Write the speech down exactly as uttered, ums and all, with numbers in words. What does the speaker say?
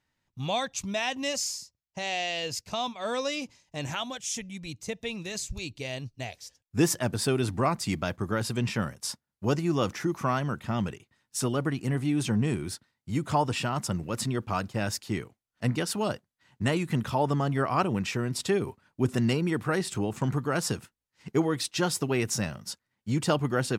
March Madness has come early, and how much should you be tipping this weekend? Next. This episode is brought to you by Progressive Insurance. Whether you love true crime or comedy, celebrity interviews or news, you call the shots on what's in your podcast queue. And guess what? Now you can call them on your auto insurance too with the Name Your Price tool from Progressive. It works just the way it sounds. You tell Progressive